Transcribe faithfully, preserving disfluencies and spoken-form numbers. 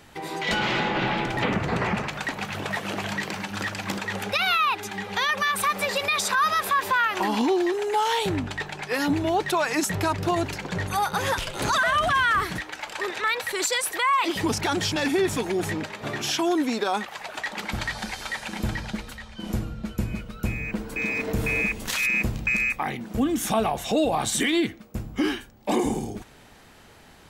Dad! Irgendwas hat sich in der Schraube verfangen. Oh nein! Der Motor ist kaputt. Oh, oh, oh, aua! Und mein Fisch ist weg. Ich muss ganz schnell Hilfe rufen. Schon wieder. Ein Unfall auf hoher See? Oh!